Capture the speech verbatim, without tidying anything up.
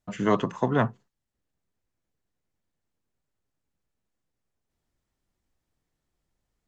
Tu verras ton problème.